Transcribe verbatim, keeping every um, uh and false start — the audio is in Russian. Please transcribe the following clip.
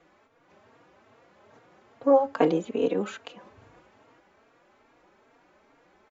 Плакали зверюшки.